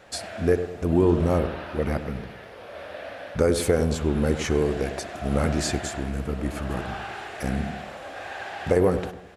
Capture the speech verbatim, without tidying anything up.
let the world know what happened. Those fans will make sure that the ninety-six will never be forgotten, and they won't.